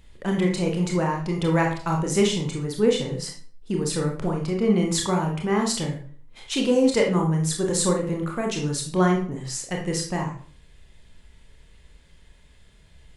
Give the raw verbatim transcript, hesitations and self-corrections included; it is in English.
undertaken to act in direct opposition to his wishes. He was her appointed and inscribed master. She gazed at moments with a sort of incredulous blankness at this fact.